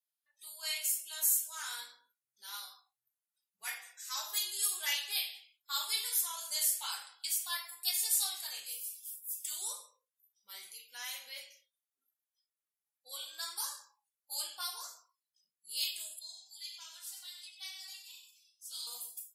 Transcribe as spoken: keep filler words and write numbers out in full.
two x plus one. Now, what? How will you write it? How will you solve this part? इस part को कैसे solve करेंगे? two multiply with whole number, whole power. ये two को पूरे power से multiply करेंगे. So